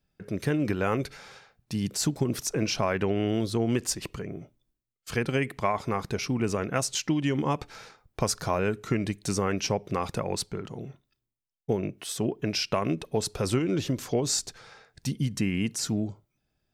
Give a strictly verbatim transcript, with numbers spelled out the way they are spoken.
kennengelernt, die Zukunftsentscheidungen so mit sich bringen. Frederik brach nach der Schule sein Erststudium ab, Pascal kündigte seinen Job nach der Ausbildung. Und so entstand aus persönlichem Frust die Idee zu